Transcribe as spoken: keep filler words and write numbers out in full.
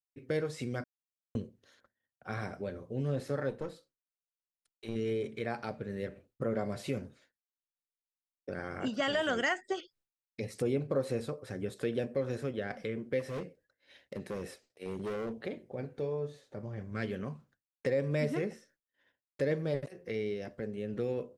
pero sí me... Ajá, bueno, uno de esos retos eh, era aprender programación. ¿Y Ya, ya lo entonces, lograste? estoy en proceso, o sea, yo estoy ya en proceso, ya empecé. Entonces, eh, llevo, ¿qué? ¿Cuántos? Estamos en mayo, ¿no? Tres Ujú. meses, tres meses eh, aprendiendo